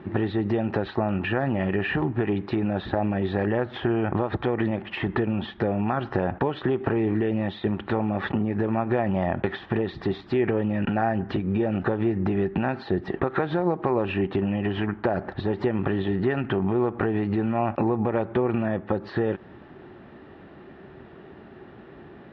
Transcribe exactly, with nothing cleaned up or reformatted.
Президент Аслан Джани решил перейти на самоизоляцию во вторник, четырнадцатого марта, после проявления симптомов недомогания. Экспресс-тестирование на антиген ковид девятнадцать показало положительный результат. Затем президенту было проведено лабораторное ПЦР.